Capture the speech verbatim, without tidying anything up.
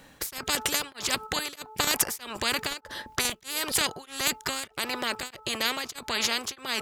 व्हॉट्सॲपांतल्या म्हज्या पयल्या पांच संपर्कांक पेटीएमचो उल्लेख कर आनी म्हाका इनामाच्या पयशांची म्हायती